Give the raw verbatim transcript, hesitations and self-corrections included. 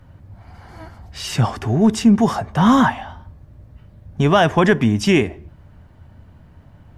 小毒进步很大呀！你外婆这笔记，